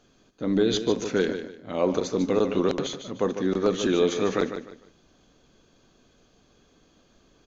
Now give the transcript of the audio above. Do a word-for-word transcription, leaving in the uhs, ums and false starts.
També es pot fer, a altes temperatures, a partir d'argiles refractàries.